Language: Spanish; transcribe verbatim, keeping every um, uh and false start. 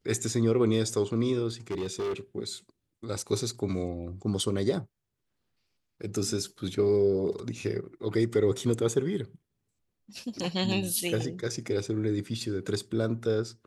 este señor venía de Estados Unidos y quería hacer pues las cosas como, como son allá. Entonces, pues yo dije, ok, pero aquí no te va a servir. Y casi, Sí. casi quería hacer un edificio de tres plantas